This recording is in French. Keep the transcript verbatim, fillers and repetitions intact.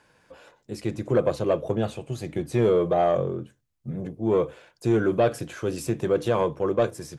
Et ce qui était cool à partir de la première, surtout, c'est que, tu sais, euh, bah, euh, du coup, euh, tu sais, le bac, c'est tu choisissais tes matières pour le bac, tu sais, c'est